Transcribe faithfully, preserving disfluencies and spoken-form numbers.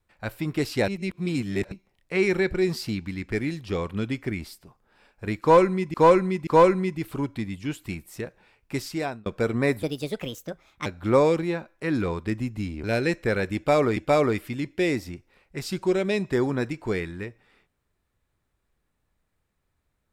affinché siate di mille e irreprensibili per il giorno di Cristo, ricolmi di colmi di colmi di frutti di giustizia che si hanno per mezzo di Gesù Cristo a gloria e lode di Dio. La lettera di Paolo di Paolo ai Filippesi è sicuramente una di quelle